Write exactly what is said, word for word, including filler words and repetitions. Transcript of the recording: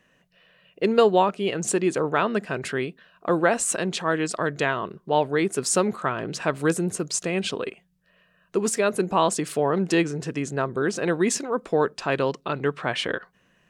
In Milwaukee and cities around the country, arrests and charges are down, while rates of some crimes have risen substantially. The Wisconsin Policy Forum digs into these numbers in a recent report titled Under Pressure.